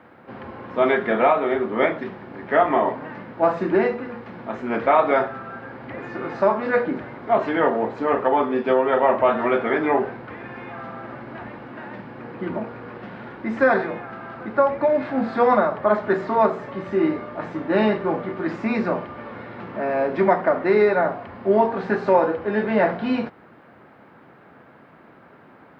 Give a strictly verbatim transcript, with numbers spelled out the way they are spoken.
Só nele quebrado, ele doente, de cama? Ó. O acidente... Acidentado, é? Só vir aqui. Não, você viu, o senhor acabou de me interromper agora, para de mulher também de novo. Que bom. E Sérgio, então como funciona para as pessoas que se acidentam, que precisam é, de uma cadeira, um outro acessório? Ele vem aqui...